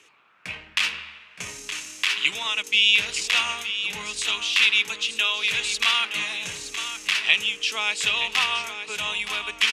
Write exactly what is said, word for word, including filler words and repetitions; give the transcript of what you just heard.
You wanna be a star, the world's so shitty, but you know you're smart, yeah. And you try so hard, but all you ever do